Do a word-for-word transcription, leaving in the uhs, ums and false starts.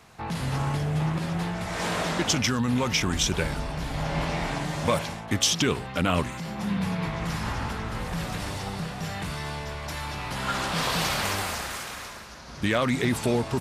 It's a German luxury sedan, but it's still an Audi. The Audi A four